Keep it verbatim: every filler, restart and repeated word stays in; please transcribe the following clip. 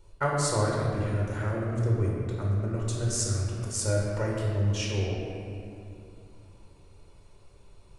Outside can be heard the howling of the wind and the monotonous sound of the surf breaking on the shore.